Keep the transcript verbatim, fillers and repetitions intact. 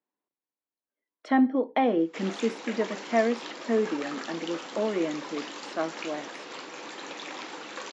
Temple A consisted of a terraced podium and was oriented southwest.